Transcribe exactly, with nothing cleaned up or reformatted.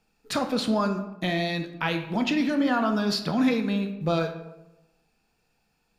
toughest one, and I want you to hear me out on this. Don't hate me, but